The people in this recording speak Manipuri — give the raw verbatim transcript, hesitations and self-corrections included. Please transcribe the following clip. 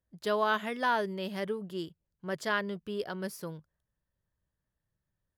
ꯖꯋꯥꯍꯔꯂꯥꯜ ꯅꯦꯍꯔꯨꯒꯤ ꯃꯆꯥꯅꯨꯄꯤ ꯑꯃꯁꯨꯡ